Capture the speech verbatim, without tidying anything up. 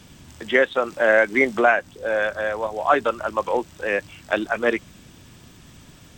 جيسون جرينبلات وهو أيضا المبعوث الأمريكي